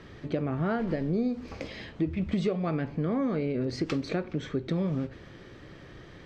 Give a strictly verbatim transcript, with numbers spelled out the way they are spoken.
Camarades, amis, depuis plusieurs mois maintenant, et c'est comme cela que nous souhaitons